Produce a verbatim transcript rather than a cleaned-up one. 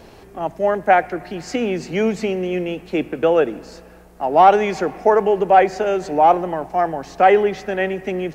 uh, form factor P Cs using the unique capabilities. A lot of these are portable devices. A lot of them are far more stylish than anything you've